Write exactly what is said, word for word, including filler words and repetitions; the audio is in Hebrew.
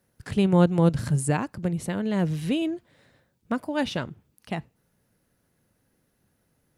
כלי מאוד מאוד חזק, בניסיון להבין מה קורה שם. כן.